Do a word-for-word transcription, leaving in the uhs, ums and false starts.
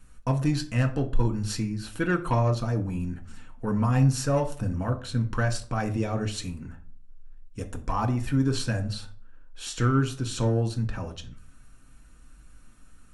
Of these ample potencies, fitter cause, I ween, were mind's self than marks impressed by the outer scene. Yet the body through the sense stirs the soul's intelligence.